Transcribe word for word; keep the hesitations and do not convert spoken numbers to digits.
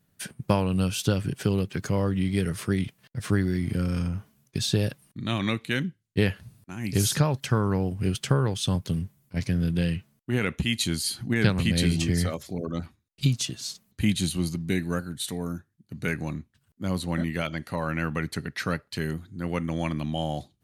bought enough stuff, it filled up the card, you get a free a free uh, cassette. No, no kidding. Yeah, nice. It was called Turtle. It was Turtle something back in the day. We had a Peaches. We had Telling Peaches in here. South Florida. Peaches. Peaches was the big record store, the big one. That was one you got in the car and everybody took a trek to. There wasn't the one in the mall.